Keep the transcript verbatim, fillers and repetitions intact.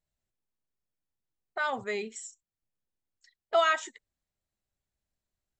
Talvez. Eu acho que